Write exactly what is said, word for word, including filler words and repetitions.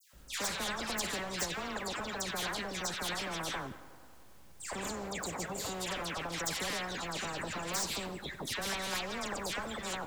Karena kupu-kupu berangkatan pelajaran, alat-alat evaluasi, dan lain-lain yang memerlukan